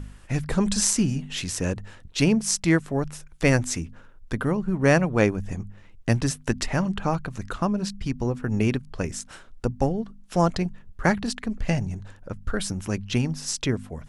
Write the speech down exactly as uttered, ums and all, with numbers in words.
"I have come to see," she said, "James Steerforth's Fancy, the girl who ran away with him, and is the town talk of the commonest people of her native place, the bold, flaunting, practised companion of persons like James Steerforth."